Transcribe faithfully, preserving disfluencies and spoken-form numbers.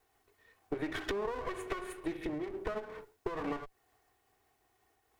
Viktoro estas difinita por la